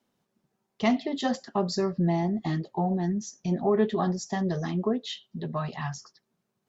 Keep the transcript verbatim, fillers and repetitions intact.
"Can't you just observe men and omens in order to understand the language?" the boy asked.